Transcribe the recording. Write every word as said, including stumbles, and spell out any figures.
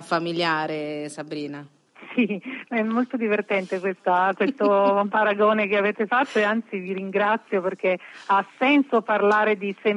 familiare, Sabrina. Sì, è molto divertente questa, questo paragone che avete fatto, e anzi vi ringrazio perché ha senso parlare di